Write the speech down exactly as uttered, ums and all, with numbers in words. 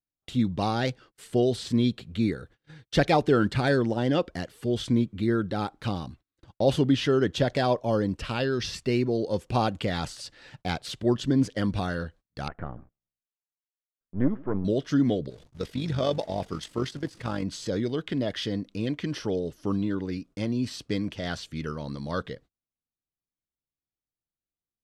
you buy Full Sneak Gear. Check out their entire lineup at full sneak gear dot com. Also be sure to check out our entire stable of podcasts at sportsmans empire dot com. New from Moultrie Mobile, the Feed Hub offers first-of-its-kind cellular connection and control for nearly any spin cast feeder on the market.